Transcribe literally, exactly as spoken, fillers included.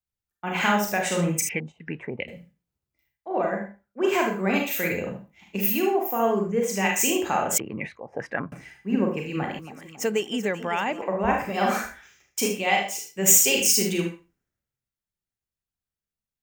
on how special needs kids should be treated. Or, we have a grant for you. If you will follow this vaccine policy in your school system, we will give you money. So they either bribe or blackmail to get the states to do